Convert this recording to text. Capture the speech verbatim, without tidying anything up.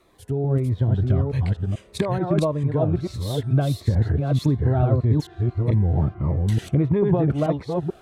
Stories on the topic. Stories involving ghosts, night terror, sleep paralysis, and more. In his new book, Lex,